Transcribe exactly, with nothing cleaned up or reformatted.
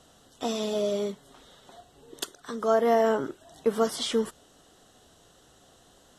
É... Agora eu vou assistir um